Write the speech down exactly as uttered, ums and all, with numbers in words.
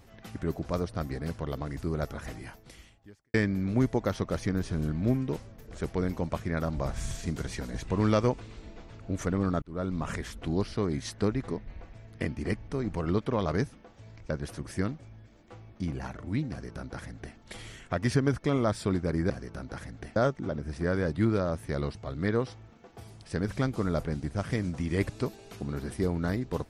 y preocupados también ¿eh? por la magnitud de la tragedia. Y es que en muy pocas ocasiones en el mundo se pueden compaginar ambas impresiones. Por un lado, un fenómeno natural majestuoso e histórico, en directo, y por el otro, a la vez, la destrucción y la ruina de tanta gente. Aquí se mezclan la solidaridad de tanta gente, la necesidad de ayuda hacia los palmeros, se mezclan con el aprendizaje en directo, como nos decía Unai, por